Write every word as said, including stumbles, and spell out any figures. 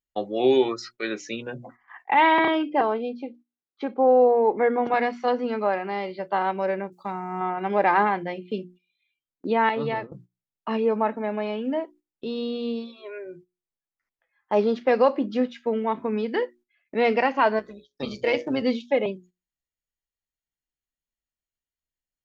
almoço, coisa assim, né? É, então, a gente, tipo, meu irmão mora sozinho agora, né? Ele já tá morando com a namorada, enfim. E aí, a- Aham. aí eu moro com a minha mãe ainda. E aí a gente pegou, pediu, tipo, uma comida. É engraçado, né? Teve que pedir Sim. três comidas diferentes.